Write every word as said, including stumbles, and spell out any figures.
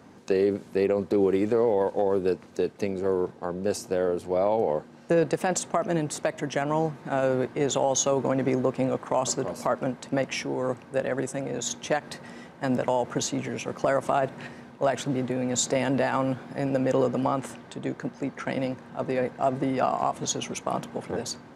they they don't do it either, or, or that, that things are, are missed there as well? Or the Defense Department Inspector General uh, is also going to be looking across the across department to make sure that everything is checked and that all procedures are clarified. We'll actually be doing a stand down in the middle of the month to do complete training of the, of the uh, officers responsible for this.